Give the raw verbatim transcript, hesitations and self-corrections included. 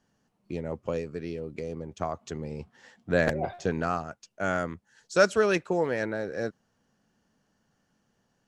you know, play a video game and talk to me than yeah. to not. Um, so that's really cool, man. It, it,